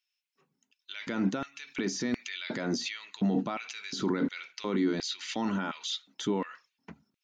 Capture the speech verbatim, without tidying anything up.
La cantante presente la canción como parte de su repertorio en su Funhouse Tour.